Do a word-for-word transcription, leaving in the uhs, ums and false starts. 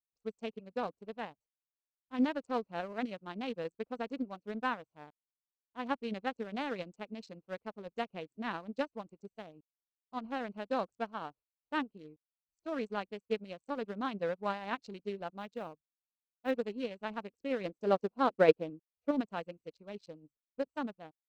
was taking the dog to the vet. I never told her or any of my neighbors because I didn't want to embarrass her. I have been a veterinarian technician for a couple of decades now and just wanted to say, on her and her dog's behalf, thank you. Stories like this give me a solid reminder of why I actually do love my job. Over the years I have experienced a lot of heartbreaking, traumatizing situations, but some of the